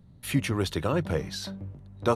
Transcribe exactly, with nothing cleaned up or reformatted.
Futuristic I-Pace